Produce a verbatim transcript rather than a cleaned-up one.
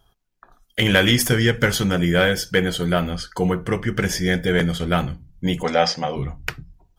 En la lista había personalidades venezolanas como el propio presidente venezolano, Nicolás Maduro.